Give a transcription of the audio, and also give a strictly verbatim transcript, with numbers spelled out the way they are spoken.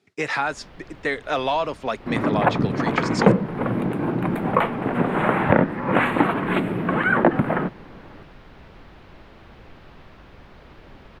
it has there a lot of like mythological creatures and stuff.